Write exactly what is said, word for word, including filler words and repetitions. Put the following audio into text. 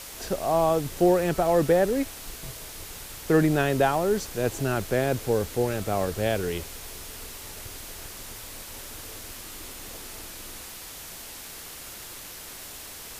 uh, four amp hour battery, thirty-nine dollars. That's not bad for a four amp hour battery.